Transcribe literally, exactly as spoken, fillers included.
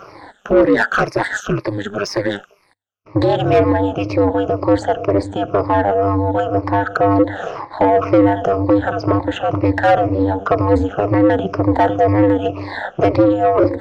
پورې کار اخیستلو ته مجبوروي. ډېر مېرمنې دي چې هغوی د کور سرپرستي په غاړه وه، هغوی به کار کول، خو فعلا د هغوی هم زما په شان بېکاره دي او کوم وظیفه نه لري، کوم دنده نه لري. د ډېرې